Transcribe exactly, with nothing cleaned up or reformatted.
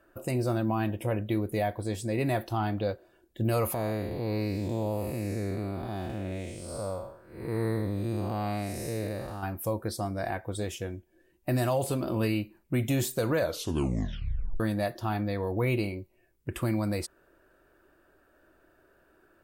things on their mind to try to do with the acquisition. They didn't have time to, to notify. I'm focus on the acquisition and then ultimately reduce the risk. So there was... During that time they were waiting between when they